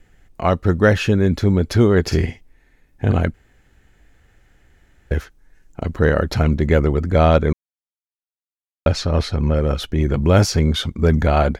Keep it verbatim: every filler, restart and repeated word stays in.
our progression into maturity. And I, if I pray our time together with God and bless us and let us be the blessings that God